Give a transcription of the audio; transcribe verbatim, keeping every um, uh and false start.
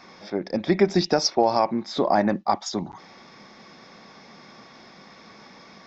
erfüllt, entwickelt sich das Vorhaben zu einem absoluten.